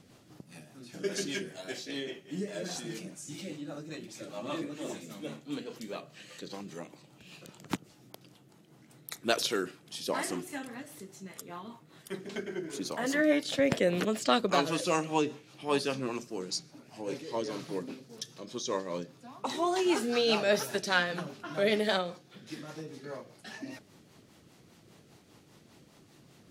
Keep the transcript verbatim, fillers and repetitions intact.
Yeah. That shit. That shit. Yeah, that shit. You can't, you can't, you're not looking at yourself. I'm not looking at yourself. I'm gonna help you out because I'm drunk. That's her. She's awesome. I just got arrested tonight, y'all. She's awesome. Underage drinking. Let's talk about it. I'm so sorry, Holly. Holly's down here on the floor. Holly, Holly's on the floor. I'm so sorry, Holly. Holly is me most of the time right now. Get my baby girl.